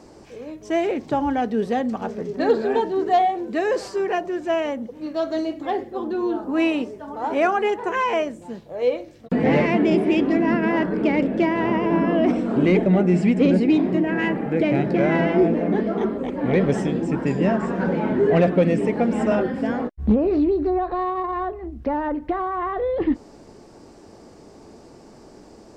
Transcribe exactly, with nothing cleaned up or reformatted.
C'est le temps, la douzaine, je me rappelle. Deux sous la douzaine. Deux sous la douzaine. Ils ont donné treize pour douze. Oui, et on est treize. Oui. Les huîtres de la rade Cancale. Les comment, des huîtres? Les huîtres de la rade Cancale. Oui, bah c'était bien. On les reconnaissait comme ça. Les huîtres de la rade Cancale.